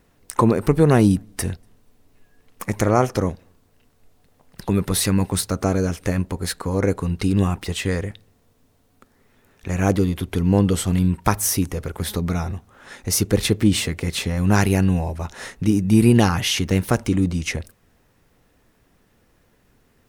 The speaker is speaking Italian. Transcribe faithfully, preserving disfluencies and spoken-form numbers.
come, è proprio una hit. E tra l'altro, come possiamo constatare dal tempo che scorre, continua a piacere. Le radio di tutto il mondo sono impazzite per questo brano e si percepisce che c'è un'aria nuova, di, di rinascita. Infatti lui dice: